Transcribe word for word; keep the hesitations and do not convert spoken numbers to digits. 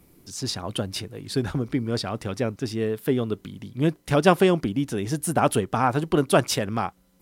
只是想要赚钱而已，所以他们并没有想要调降这些费用的比例，因为调降费用比例等于是自打嘴巴，他就不能赚钱嘛。